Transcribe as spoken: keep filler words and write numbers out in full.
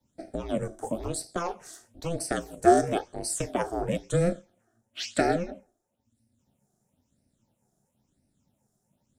On ne le prononce pas, donc ça vous donne, en séparant les deux, Stall.